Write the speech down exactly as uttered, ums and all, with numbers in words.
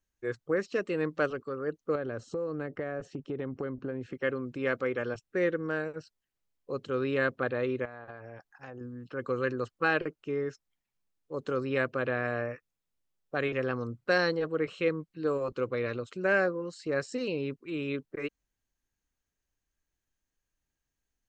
Después ya tienen para recorrer toda la zona acá. Si quieren pueden planificar un día para ir a las termas, otro día para ir a, al recorrer los parques, otro día para, para ir a la montaña, por ejemplo, otro para ir a los lagos y así. Y, y